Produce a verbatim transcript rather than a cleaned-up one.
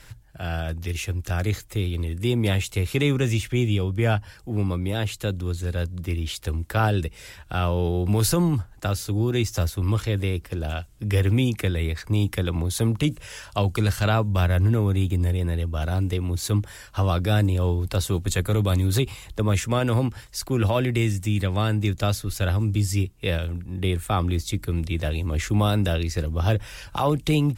دیرشم تاریخ ته یعنی د میاشتې اخیری ورځ شپې دی او بیا اومه میاشت دوه زره دریشتم کال دی او موسم تاسو ګورئ تاسو مخه دی کله ګرمي کله یخني کله موسم ټیک او کله خراب بارانونه وریږي نری نری باران دی موسم هواګانی او تاسو په چکرو باندې وځي د ماشومان هم سکول هالیډیز دی روان دی تاسو سره هم بیزی ډیر فیملیز چې کوم دی دغه ماشومان دغه سره بهر اوټینګ